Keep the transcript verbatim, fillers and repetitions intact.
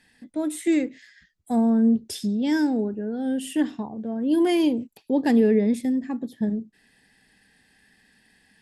多去嗯体验，我觉得是好的，因为我感觉人生它不存